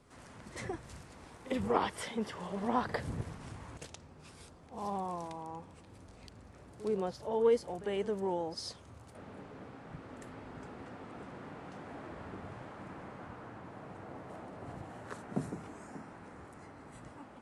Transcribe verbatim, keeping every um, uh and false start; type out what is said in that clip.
It rots into a rock. Aww. We must always obey the rules.